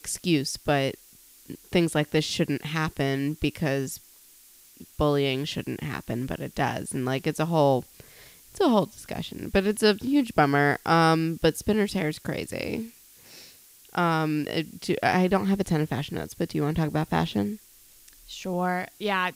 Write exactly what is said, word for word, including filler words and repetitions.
excuse, but things like this shouldn't happen because bullying shouldn't happen, but it does. And like, it's a whole, it's a whole discussion, but it's a huge bummer. Um, but Spinner's hair is crazy. Um, it, do, I don't have a ton of fashion notes, but do you want to talk about fashion? Sure. Yeah.